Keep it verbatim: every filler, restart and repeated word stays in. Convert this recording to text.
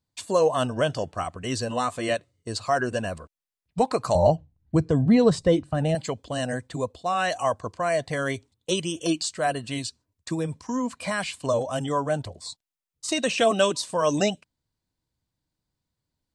Flow on rental properties in Lafayette is harder than ever. Book a call with the Real Estate Financial Planner to apply our proprietary eighty-eight strategies to improve cash flow on your rentals. See the show notes for a link